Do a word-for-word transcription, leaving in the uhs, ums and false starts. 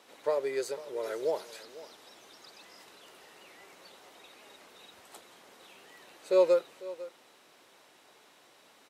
probably isn't what I want. So that, so that